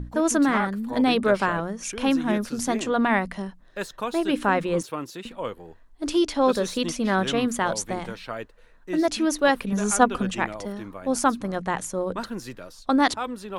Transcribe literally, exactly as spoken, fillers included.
There was a man, a neighbour of ours, came home from Central America, maybe five years, and he told us he'd seen our James out there, and that he was working as a subcontractor, or something of that sort, on that